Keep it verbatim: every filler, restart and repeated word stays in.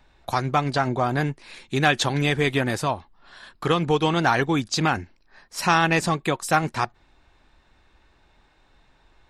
관방장관은 이날 정례회견에서 그런 보도는 알고 있지만 사안의 성격상 답